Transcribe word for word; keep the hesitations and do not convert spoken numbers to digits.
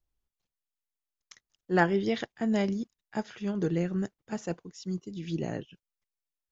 La rivière Annaly, affluent de l'Erne, passe à proximité du village.